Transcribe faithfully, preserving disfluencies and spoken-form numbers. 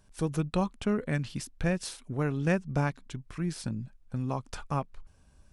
So the doctor and his pets were led back to prison and locked up.